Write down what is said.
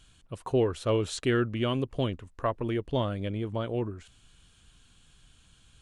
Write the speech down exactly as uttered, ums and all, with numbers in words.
Of course, I was scared beyond the point of properly applying any of my orders.